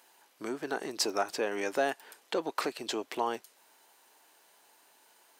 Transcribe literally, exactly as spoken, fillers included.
moving that into that area there, double clicking to apply,